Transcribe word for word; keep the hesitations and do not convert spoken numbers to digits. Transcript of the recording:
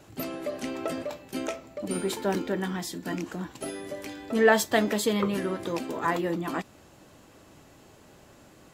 Gugustuhan to ng husband ko. Yung last time kasi na niluto ko, ayaw niya kasi.